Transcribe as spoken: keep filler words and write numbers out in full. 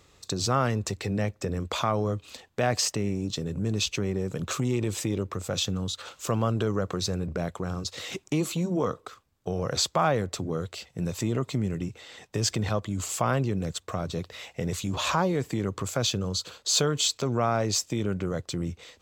It's designed to connect and empower backstage and administrative and creative theater professionals from underrepresented backgrounds. If you work or aspire to work in the theater community, this can help you find your next project. And if you hire theater professionals, search the Rise Theater Directory